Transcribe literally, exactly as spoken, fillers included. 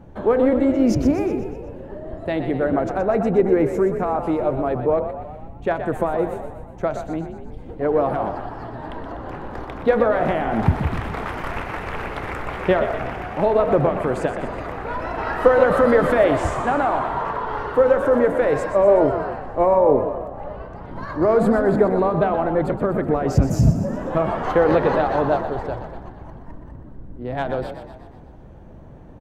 What are your D G's key? Thank you very much. I'd like to give you a free copy of my book, Chapter five. Trust me, it will help. Give her a hand. Here, hold up the book for a second. Further from your face. No, no. Further from your face. Oh, oh. Rosemary's going to love that one. It makes a perfect license. Oh, here, look at that. Hold that for a second. Yeah, those...